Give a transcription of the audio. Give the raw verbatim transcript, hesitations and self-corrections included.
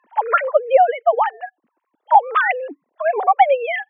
ทำงานคนเดียวเลยสักวันนะผมมันทำไมมันต้องเป็นอย่างเงี้ย